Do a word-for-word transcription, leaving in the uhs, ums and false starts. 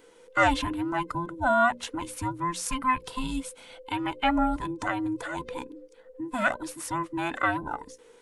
I showed him my gold watch, my silver cigarette case, and my emerald and diamond tie pin. That was the sort of man I was.